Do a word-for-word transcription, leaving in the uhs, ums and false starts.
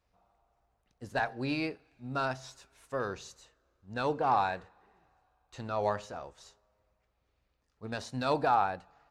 is that we must first know God to know ourselves. We must know God